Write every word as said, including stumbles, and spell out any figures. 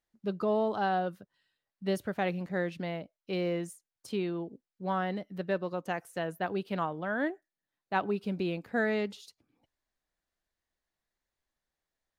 the goal of this prophetic encouragement is to, one, the biblical text says that we can all learn, that we can be encouraged,